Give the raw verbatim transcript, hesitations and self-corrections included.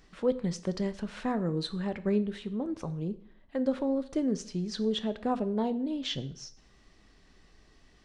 I've witnessed the death of pharaohs who had reigned a few months only, and the fall of dynasties which had governed nine nations.